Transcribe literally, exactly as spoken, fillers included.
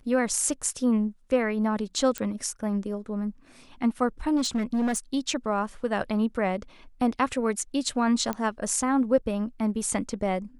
"You are sixteen very naughty children," exclaimed the old woman, "and for punishment you must eat your broth without any bread, and afterwards each one shall have a sound whipping and be sent to bed."